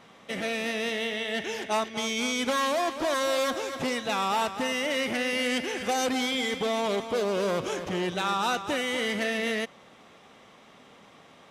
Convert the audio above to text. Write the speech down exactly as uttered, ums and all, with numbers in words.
अमीरों को खिलाते हैं, गरीबों को खिलाते हैं।